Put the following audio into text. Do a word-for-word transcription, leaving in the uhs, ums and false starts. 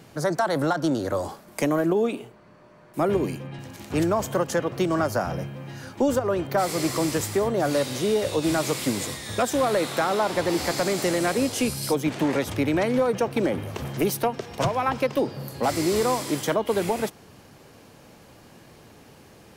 Presentare Vladimiro, che non è lui, ma lui, il nostro cerottino nasale. Usalo in caso di congestioni, allergie o di naso chiuso. La sua aletta allarga delicatamente le narici, così tu respiri meglio e giochi meglio. Visto? Provala anche tu. Vladimiro, il cerotto del buon respiro.